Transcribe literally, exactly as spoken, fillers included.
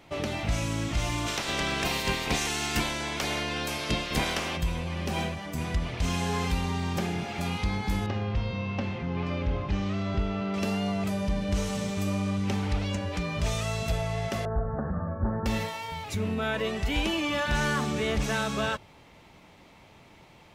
Cuma dengan dia beta bah